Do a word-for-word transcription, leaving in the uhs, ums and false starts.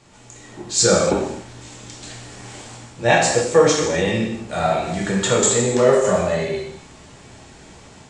So that's the first way. And um, you can toast anywhere from a